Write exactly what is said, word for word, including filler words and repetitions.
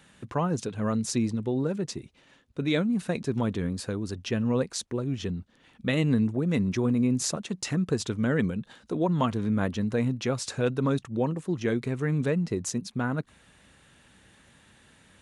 surprised at her unseasonable levity, but the only effect of my doing so was a general explosion, men and women joining in such a tempest of merriment that one might have imagined they had just heard the most wonderful joke ever invented since man